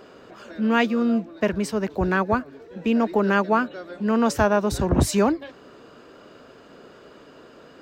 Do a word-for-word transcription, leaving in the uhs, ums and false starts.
No hay un permiso de Conagua, vino Conagua, no nos ha dado solución.